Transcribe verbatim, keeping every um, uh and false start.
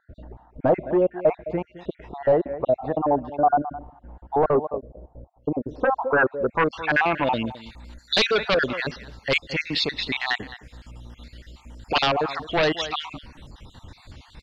May fifth, eighteen sixty-eight, by General John Logan. He was celebrated the first time on May the thirtieth, eighteen sixty-eight. Flowers are placed